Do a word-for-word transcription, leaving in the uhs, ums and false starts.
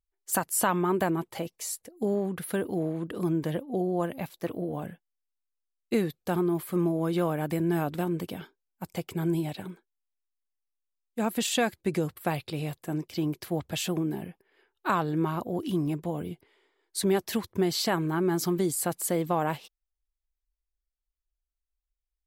satt samman denna text ord för ord under år efter år utan att förmå göra det nödvändiga, att teckna ner den. Jag har försökt bygga upp verkligheten kring två personer, Alma och Ingeborg, som jag trott mig känna men som visat sig vara